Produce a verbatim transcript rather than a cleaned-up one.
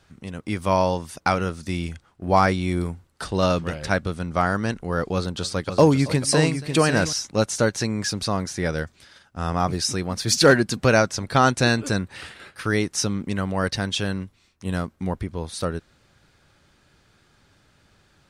you know, evolve out of the Y U club right. type of environment where it wasn't just like, wasn't oh, just you like, can sing, oh, you can join sing. us. Let's start singing some songs together. Um, obviously, once we started to put out some content and create some, you know, more attention, you know, more people started